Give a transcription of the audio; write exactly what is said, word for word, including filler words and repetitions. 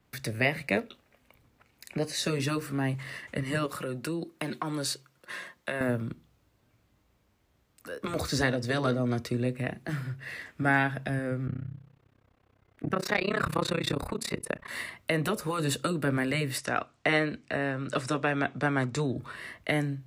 te werken. Dat is sowieso voor mij een heel groot doel. En anders, um, mochten zij dat willen dan natuurlijk. Hè. Maar um, dat zij in ieder geval sowieso goed zitten. En dat hoort dus ook bij mijn levensstijl. En, um, of dat bij, mijn, bij mijn doel. En